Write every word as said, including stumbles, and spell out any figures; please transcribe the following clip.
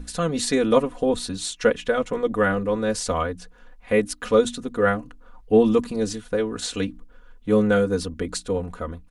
Next time you see a lot of horses stretched out on the ground on their sides, heads close to the ground, all looking as if they were asleep, you'll know there's a big storm coming.